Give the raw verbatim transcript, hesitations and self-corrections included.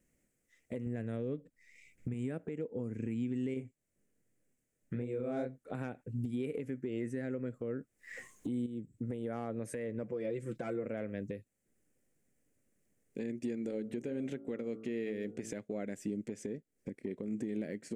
En la Nadoc me iba pero horrible. Me iba a diez F P S a lo mejor y me iba, no sé, no podía disfrutarlo realmente. Entiendo, yo también recuerdo que empecé a jugar así en P C, o sea que cuando tenía la Xbox